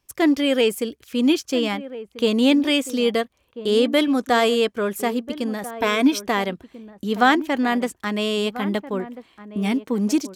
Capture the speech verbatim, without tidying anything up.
Cross country റേസിൽ finish ചെയ്യാൻ Kenyan raise leader Abel മുതായയെ പ്രോത്സാഹിപ്പിക്കുന്ന Spanish താരം ഇവാൻ ഫെർണാണ്ടസ് അനയയെ കണ്ടപ്പോൾ ഞാൻ പുഞ്ചിരിച്ചു.